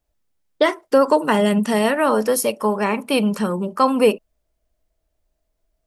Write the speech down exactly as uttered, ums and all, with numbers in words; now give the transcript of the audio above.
Chắc tôi cũng phải làm thế rồi, tôi sẽ cố gắng tìm thử một công việc